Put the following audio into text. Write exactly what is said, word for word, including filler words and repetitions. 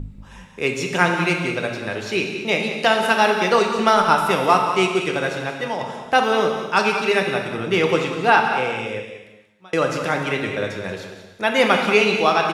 え時間切れっていう形になるし、ね、一旦下がるけどいちまんはっせんを割っていくっていう形になっても多分上げきれなくなってくるんで、横軸が、えー、要は時間切れという形になるし、なんでまあ綺麗にこう上がって